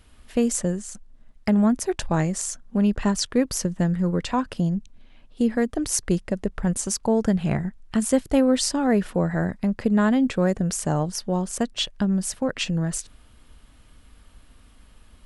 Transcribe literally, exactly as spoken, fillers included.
faces, and once or twice, when he passed groups of them who were talking, he heard them speak of the Princess Goldenhair, as if they were sorry for her and could not enjoy themselves while such a misfortune rested.